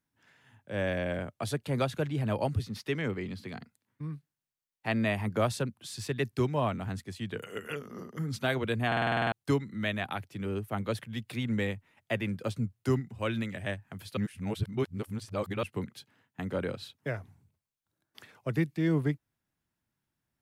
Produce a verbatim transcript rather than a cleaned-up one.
Øh, og så kan jeg også godt lide, at han er jo om på sin stemme jo hver eneste gang. Mm. Han, øh, han gør sig selv lidt dummere, når han skal sige det. Han snakker på den her dum mandeagtige noget, for han kan også lige grine med, at det er en, også en dum holdning at have. Han forstår noget punkt. Han gør det også. Ja. Og det, det er jo vigtigt.